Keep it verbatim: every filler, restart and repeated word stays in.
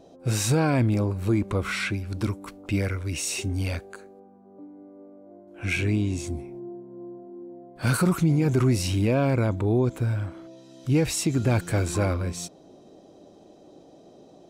замел выпавший вдруг первый снег. Жизнь. Вокруг меня друзья, работа. Я всегда казалась